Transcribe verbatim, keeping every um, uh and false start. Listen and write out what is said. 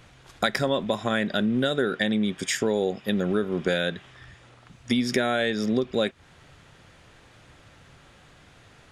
I come up behind another enemy patrol in the riverbed. These guys look like